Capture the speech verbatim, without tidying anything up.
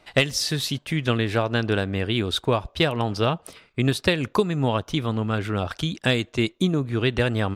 Elle se situe dans les jardins de la mairie au square Pierre Lanza. Une stèle commémorative en hommage au harki a été inaugurée dernièrement.